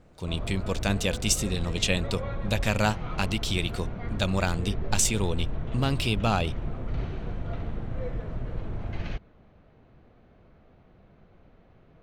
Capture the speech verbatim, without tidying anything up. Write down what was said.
con i più importanti artisti del Novecento, da Carrà a De Chirico, da Morandi a Sironi, ma anche Bai.